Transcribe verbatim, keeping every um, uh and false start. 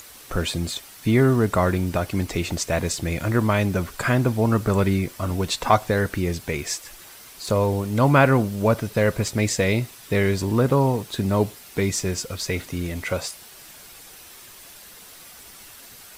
person's fear regarding documentation status may undermine the kind of vulnerability on which talk therapy is based. So no matter what the therapist may say, there is little to no basis of safety and trust.